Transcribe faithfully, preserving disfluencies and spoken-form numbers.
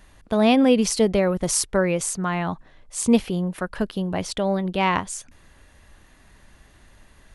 The landlady stood there with a spurious smile, sniffing for cooking by stolen gas.